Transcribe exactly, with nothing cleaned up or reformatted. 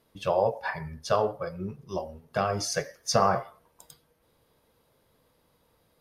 咗坪洲永隆街食齋